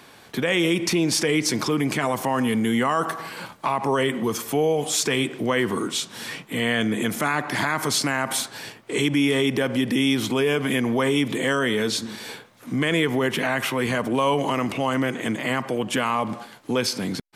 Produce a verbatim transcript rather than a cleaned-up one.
Today, eighteen states, including California and New York, operate with full state waivers. And in fact, half of SNAP's A B A W Ds live in waived areas, many of which actually have low unemployment and ample job listings.